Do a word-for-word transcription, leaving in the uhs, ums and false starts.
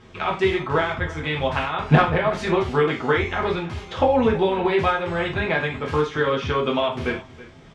updated graphics the game will have. Now, they obviously look really great. I wasn't totally blown away by them or anything. I think the first trailer showed them off a bit